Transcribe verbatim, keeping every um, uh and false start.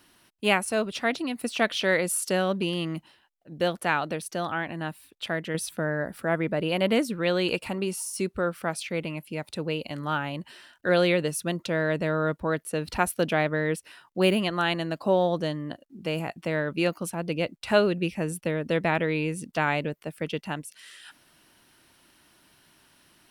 Yeah, so charging infrastructure is still being built out. There still aren't enough chargers for for everybody, and it is really it can be super frustrating if you have to wait in line. Earlier this winter, there were reports of Tesla drivers waiting in line in the cold, and they had their vehicles had to get towed because their their batteries died with the frigid temps.